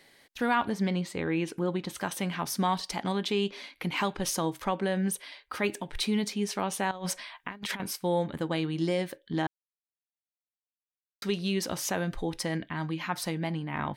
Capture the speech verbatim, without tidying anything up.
Throughout this mini-series, we'll be discussing how smarter technology can help us solve problems, create opportunities for ourselves, and transform the way we live, learn. We use are so important, and we have so many now.